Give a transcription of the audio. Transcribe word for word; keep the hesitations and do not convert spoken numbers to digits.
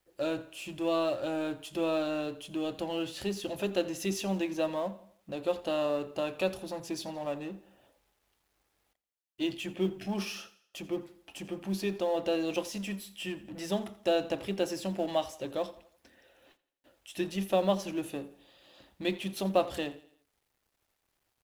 Euh, tu dois, euh, tu dois, tu dois t'enregistrer sur. En fait, tu as des sessions d'examen, d'accord? Tu as, quatre ou cinq sessions dans l'année. Et tu peux push, tu peux, tu peux pousser ton. Genre, si tu, tu. Disons que tu as pris ta session pour mars, d'accord? Tu te dis fin mars, je le fais. Mais que tu te sens pas prêt.